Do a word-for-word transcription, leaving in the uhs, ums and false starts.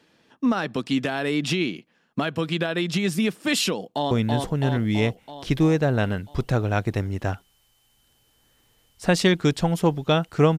마이부키 닷 에이지. 마이부키 닷 에이지 is the official. 있는 소년을 위해 기도해달라는 부탁을 하게 됩니다. 사실 그 청소부가 그런